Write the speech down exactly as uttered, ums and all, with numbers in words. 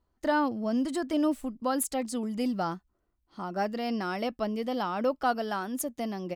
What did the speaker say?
ನನ್ಹತ್ರ ಒಂದ್ ಜೊತೆನೂ ಫುಟ್ಬಾಲ್ ಸ್ಟಡ್ಸ್ ಉಳ್ದಿಲ್ವಾ? ಹಾಗಾದ್ರೆ ನಾಳೆ ಪಂದ್ಯದಲ್ಲ್ ಆಡೋಕ್ಕಾಗಲ್ಲ ಅನ್ಸತ್ತೆ ನಂಗೆ.